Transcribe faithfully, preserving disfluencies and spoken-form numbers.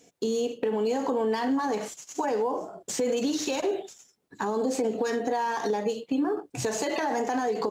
y premunido con un arma de fuego, se dirige a donde se encuentra la víctima, se acerca a la ventana del